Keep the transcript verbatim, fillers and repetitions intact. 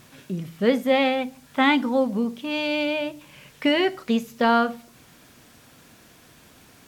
Il faisait un gros bouquet que Christophe